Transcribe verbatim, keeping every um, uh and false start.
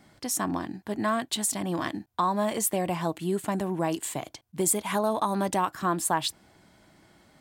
to someone, but not just anyone. Alma is there to help you find the right fit. Visit hello alma dot com slash